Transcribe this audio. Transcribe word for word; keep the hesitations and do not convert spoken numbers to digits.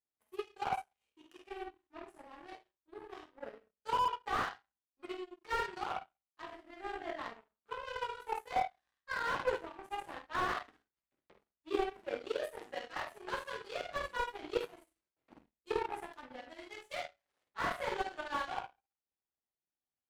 ¿Y qué creen? Vamos a darle una vueltota brincando alrededor del árbol. ¿Cómo lo vamos a hacer? Ah, pues vamos a saltar bien felices, ¿verdad? Si no sonríen, no están felices. Y vamos a cambiar de dirección hacia el otro lado.